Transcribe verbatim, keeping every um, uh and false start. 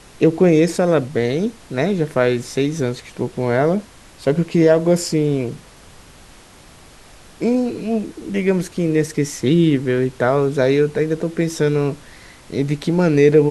Eu conheço ela bem, né? Já faz seis anos que estou com ela. Só que eu queria algo assim, in- in- digamos que inesquecível e tal. Aí eu ainda estou pensando em de que maneira eu